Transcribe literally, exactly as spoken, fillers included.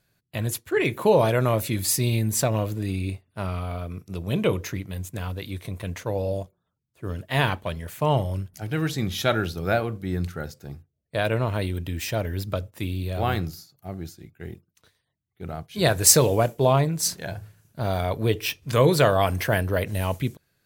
And it's pretty cool. I don't know if you've seen some of the um, the window treatments now that you can control through an app on your phone. I've never seen shutters, though. That would be interesting. Yeah, I don't know how you would do shutters, but the... Um, blinds, obviously, great. Good option. Yeah, the silhouette blinds. Yeah. Uh, which, those are on trend right now. People